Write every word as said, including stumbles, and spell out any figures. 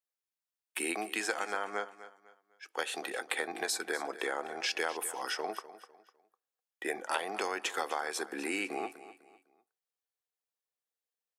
Gegen diese Annahme sprechen die Erkenntnisse der modernen Sterbeforschung, die in eindeutiger Weise belegen,